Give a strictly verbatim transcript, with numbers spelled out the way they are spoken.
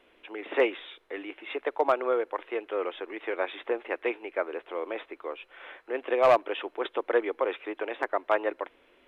dos mil seis, el diecisiete coma nueve por ciento de los servicios de asistencia técnica de electrodomésticos no entregaban presupuesto previo por escrito. En esta campaña el porcentaje